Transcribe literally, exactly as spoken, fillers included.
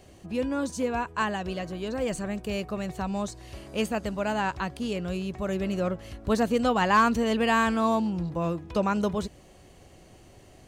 Bion nos lleva a la Vila Joiosa. Ya saben que comenzamos esta temporada aquí en Hoy por Hoy Benidorm, pues haciendo balance del verano, tomando posiciones